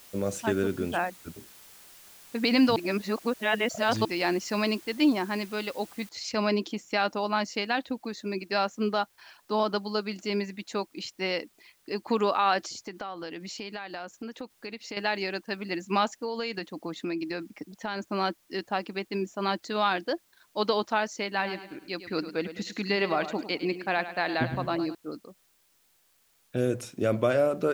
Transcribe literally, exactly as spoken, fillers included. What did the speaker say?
Ay, Maskelere çok güzel. dönüştürdüm. Ve benim de o yani şamanik dedin ya hani böyle okült şamanik hissiyatı olan şeyler çok hoşuma gidiyor. Aslında doğada bulabileceğimiz birçok işte e, kuru ağaç işte dalları bir şeylerle aslında çok garip şeyler yaratabiliriz. Maske olayı da çok hoşuma gidiyor. Bir, bir tane sanat e, takip ettiğim bir sanatçı vardı. O da o tarz şeyler yap- yapıyordu. Böyle püskülleri var. Çok etnik karakterler falan yapıyordu. Evet, yani bayağı da